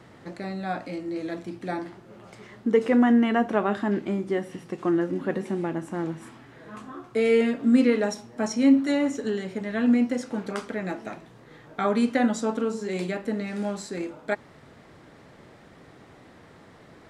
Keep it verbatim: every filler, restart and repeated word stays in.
acá en, la, en el altiplano. ¿De qué manera trabajan ellas este, con las mujeres embarazadas? Eh, mire, las pacientes generalmente es control prenatal. Ahorita nosotros eh, ya tenemos... Eh,